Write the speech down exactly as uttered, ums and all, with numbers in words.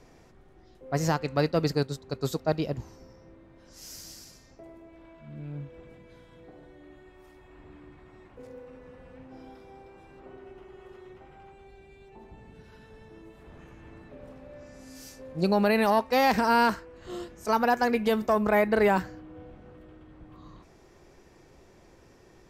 Pasti sakit banget itu habis ketusuk, ketusuk tadi. Aduh. Hmm. Anjing ngomongin ini. Oke, ah. Selamat datang di game Tomb Raider ya.